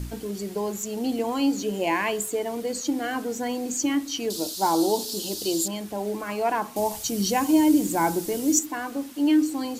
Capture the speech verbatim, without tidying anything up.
duzentos e doze milhões de reais serão destinados à iniciativa, valor que representa o maior aporte já realizado pelo Estado em ações